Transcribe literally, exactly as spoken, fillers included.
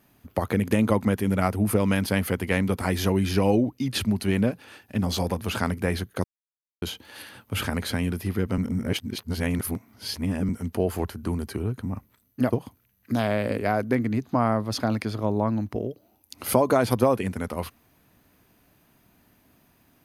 pakken. En ik denk ook met inderdaad hoeveel mensen zijn vette game, dat hij sowieso iets moet winnen. En dan zal dat waarschijnlijk deze kat. Dus waarschijnlijk zijn je dat hier. We hebben een, een, een, een, een poll voor te doen natuurlijk. Maar ja. Toch? Nee, ja, ik denk het niet. Maar waarschijnlijk is er al lang een poll. Fall Guys had wel het internet over.